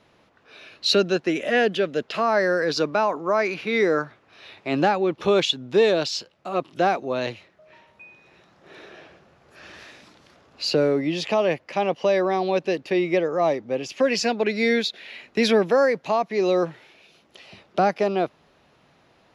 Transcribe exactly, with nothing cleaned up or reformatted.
so that the edge of the tire is about right here, and that would push this up that way. So you just gotta kind of play around with it till you get it right, but it's pretty simple to use. These were very popular back in the